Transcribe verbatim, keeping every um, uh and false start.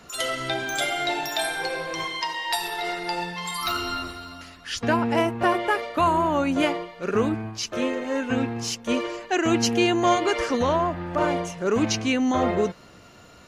Что это такое? Ручки, ручки, ручки могут хлопать, ручки могут